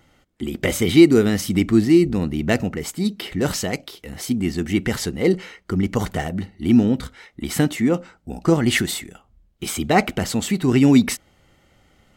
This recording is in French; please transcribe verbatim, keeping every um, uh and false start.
Les passagers doivent ainsi déposer dans des bacs en plastique leurs sacs ainsi que des objets personnels comme les portables, les montres, les ceintures ou encore les chaussures. Et ces bacs passent ensuite au rayon X.